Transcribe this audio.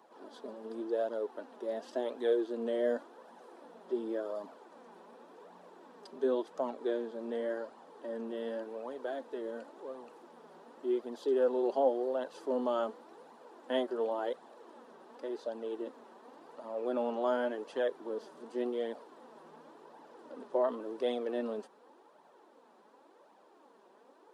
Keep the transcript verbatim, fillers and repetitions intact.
Just going to leave that open. Gas tank goes in there. The uh, bilge pump goes in there. And then way back there, well, you can see that little hole. That's for my anchor light, in case I need it. I went online and checked with Virginia Department of Game and Inland